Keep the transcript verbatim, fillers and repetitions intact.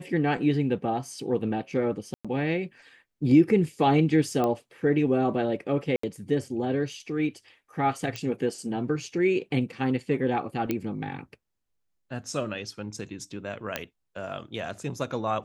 if you're not using the bus or the metro or the subway, you can find yourself pretty well by like, okay, it's this letter street cross-section with this number street, and kind of figure it out without even a map. That's so nice when cities do that right. Um, yeah, it seems like a lot